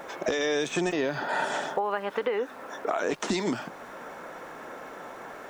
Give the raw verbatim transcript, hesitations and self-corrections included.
Eh, tjugonio. Och vad heter du? Kim.